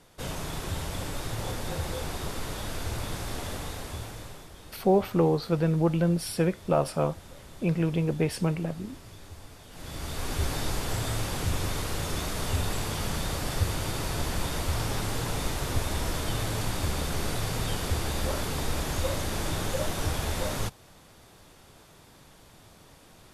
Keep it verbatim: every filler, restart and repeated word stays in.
Four floors within Woodlands Civic Plaza, including a basement level.